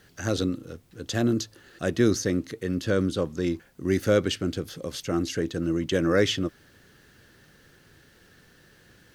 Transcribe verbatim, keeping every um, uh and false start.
has an, a tenant. I do think in terms of the refurbishment of, of Strand Street and the regeneration of